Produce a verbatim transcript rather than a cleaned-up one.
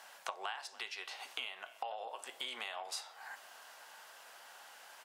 the last digit in all of the emails